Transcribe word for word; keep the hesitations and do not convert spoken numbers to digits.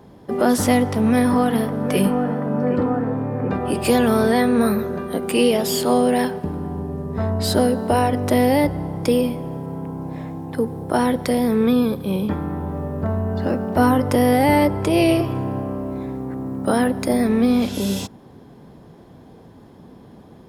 para hacerte mejor a ti, y que lo demás aquí ya sobra. Soy parte de ti, tú parte de mí. Soy parte de ti, parte de mí.